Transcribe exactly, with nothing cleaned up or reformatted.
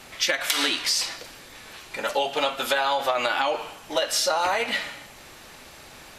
check for leaks. Gonna open up the valve on the outlet side.